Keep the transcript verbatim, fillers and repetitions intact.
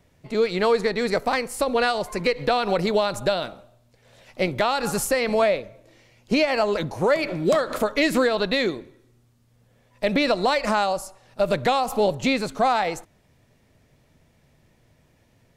Do it. You know what he's going to do? He's going to find someone else to get done what he wants done. And God is the same way. He had a great work for Israel to do and be the lighthouse of the gospel of Jesus Christ.